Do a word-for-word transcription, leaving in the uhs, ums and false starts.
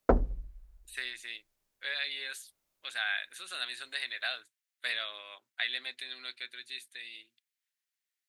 Sí, sí. Eh, y es, o sea, esos también son degenerados, pero ahí le meten uno que otro chiste y,